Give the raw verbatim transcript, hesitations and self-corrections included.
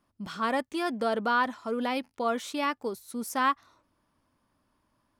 Bharatiya दरबारहरूलाई पर्सियाको Sousa